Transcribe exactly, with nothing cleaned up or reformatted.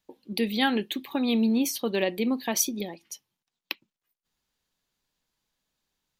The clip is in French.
devient le tout premier ministre de la démocratie directe.